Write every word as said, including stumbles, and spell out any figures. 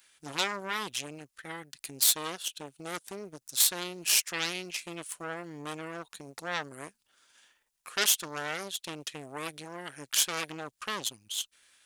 their region appeared to consist of nothing but the same strange uniform mineral conglomerate crystallized into regular hexagonal prisms.